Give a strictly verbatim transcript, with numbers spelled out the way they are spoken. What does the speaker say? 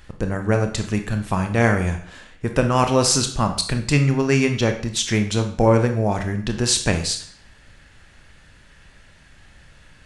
in a relatively confined area. If the Nautilus's pumps continually injected streams of boiling water into this space,